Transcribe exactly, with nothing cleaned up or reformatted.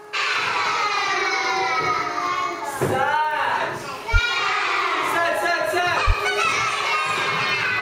Sad.